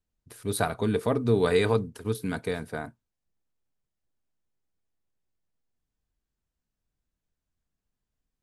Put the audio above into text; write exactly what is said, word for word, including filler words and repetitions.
فلوس على كل فرد وهياخد فلوس المكان فعلا.